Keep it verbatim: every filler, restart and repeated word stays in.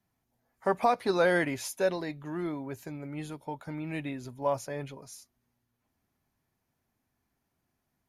Her popularity steadily grew within the musical communities of Los Angeles.